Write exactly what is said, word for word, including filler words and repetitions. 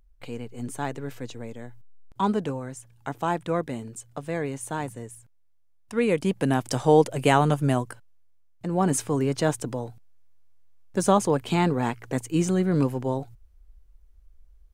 located inside the refrigerator. On the doors are five door bins of various sizes. Three are deep enough to hold a gallon of milk, and one is fully adjustable. There's also a can rack that's easily removable